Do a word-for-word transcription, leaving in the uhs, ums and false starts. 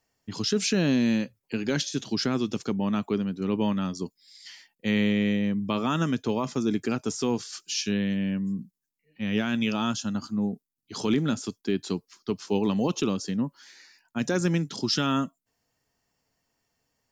אני חושב שהרגשתי את התחושה הזאת דווקא בעונה הקודמת ולא בעונה הזו. ברן המטורף הזה לקראת הסוף, שהיה נראה שאנחנו יכולים לעשות טופ פור, למרות שלא עשינו, הייתה איזה מין תחושה